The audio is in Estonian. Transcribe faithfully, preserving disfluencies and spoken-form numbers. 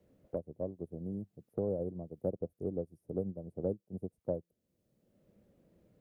lased alguse nii, et sooja ilmaga kärbeste üle sisse lendamise vältimiseks kaet.